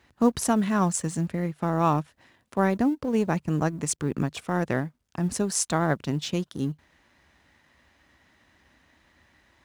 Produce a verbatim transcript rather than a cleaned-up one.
Hope some house isn't very far off, for I don't believe I can lug this brute much farther. I'm so starved and shaky.